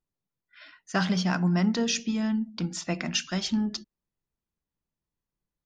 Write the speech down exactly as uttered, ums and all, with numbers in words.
Sachliche Argumente spielen, dem Zweck entsprechend,